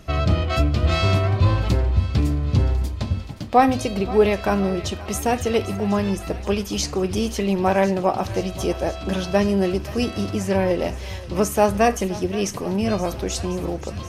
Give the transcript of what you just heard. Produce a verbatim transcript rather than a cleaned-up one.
Памяти Григория Кановича, писателя и гуманиста, политического деятеля и морального авторитета, гражданина Литвы и Израиля, воссоздателя еврейского мира Восточной Европы.